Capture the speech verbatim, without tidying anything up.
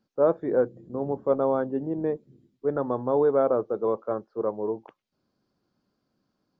Safi ati “Ni umufana wanjye nyine, we na mama we barazaga bakansura mu rugo.